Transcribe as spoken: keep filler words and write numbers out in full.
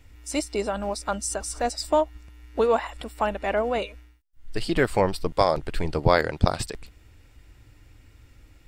This design was unsuccessful. We will have to find a better way. The heater forms the bond between the wire and plastic.